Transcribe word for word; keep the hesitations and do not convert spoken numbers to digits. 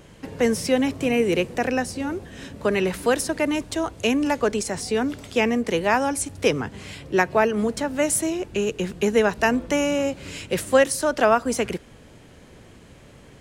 Pensiones tiene directa relación con el esfuerzo que han hecho en la cotización que han entregado al sistema, la cual muchas veces eh, es de bastante esfuerzo, trabajo y sacrificio.